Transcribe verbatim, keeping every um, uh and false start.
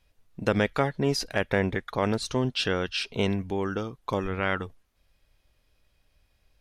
The McCartneys attended Cornerstone Church in Boulder, Colorado.